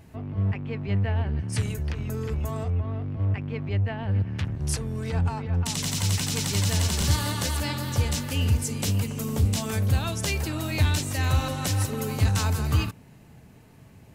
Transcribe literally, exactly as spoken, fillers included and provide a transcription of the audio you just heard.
I give you that. So you can move more. I give you that. So yeah, I give you that. Love is where you need, so you can move more closely to yourself. So yeah, I believe.